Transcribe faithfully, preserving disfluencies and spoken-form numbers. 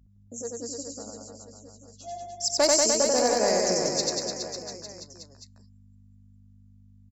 Спасибо, дорогая девочка.